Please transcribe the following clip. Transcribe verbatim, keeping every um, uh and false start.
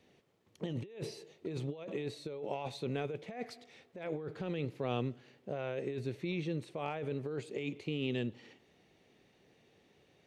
And this is what is so awesome. Now, the text that we're coming from uh, is Ephesians five and verse eighteen. And